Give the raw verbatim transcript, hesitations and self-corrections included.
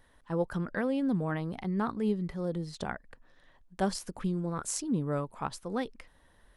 I will come early in the morning and not leave until it is dark. Thus the queen will not see me row across the lake."